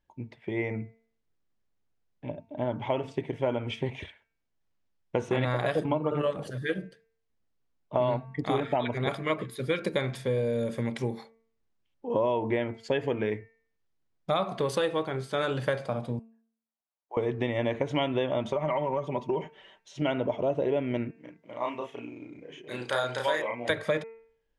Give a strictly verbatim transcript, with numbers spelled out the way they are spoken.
كنت فين؟ آه، انا بحاول افتكر فعلا مش فاكر. بس يعني كان انا اخر اخر مرة كانت. مره سافرت. اه مم. ممكن تقول اه انت عن انا اخر مطروح. مره كنت سافرت كانت في في مطروح. واو جامد، في صيف ولا ايه؟ اه كنت بصيف، اه كان السنه اللي فاتت على طول. وايه الدنيا؟ انا كان اسمع ان دايما، انا بصراحة انا عمري ما رحت مطروح، بس اسمع ان بحرها تقريبا من من من انظف ال- انت انت الشواطئ عموما. فايتك فايتك